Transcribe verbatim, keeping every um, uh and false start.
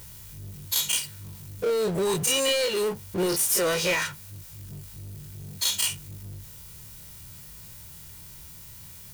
ugwu dị n'elu n'etiti ọhịa.